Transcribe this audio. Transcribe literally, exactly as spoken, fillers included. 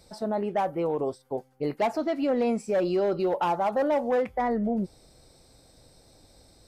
nacionalidad de Orozco. El caso de violencia y odio ha dado la vuelta al mundo.